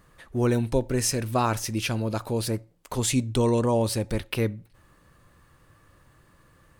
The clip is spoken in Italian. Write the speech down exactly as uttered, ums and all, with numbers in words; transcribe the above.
vuole un po' preservarsi, diciamo, da cose così dolorose, perché